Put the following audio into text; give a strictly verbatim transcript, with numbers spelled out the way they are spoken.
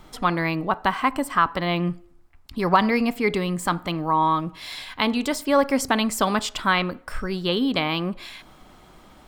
wondering what the heck is happening. You're wondering if you're doing something wrong, and you just feel like you're spending so much time creating